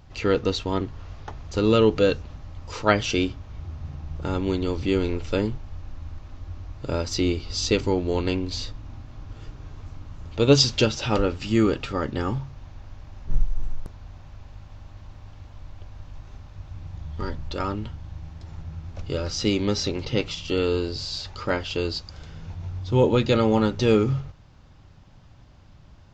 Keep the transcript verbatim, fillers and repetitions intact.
accurate, this one. It's a little bit crashy um, when you're viewing the thing. Uh, see several warnings, but this is just how to view it right now. Right, done. Yeah, I see missing textures, crashes. So what we're gonna want to do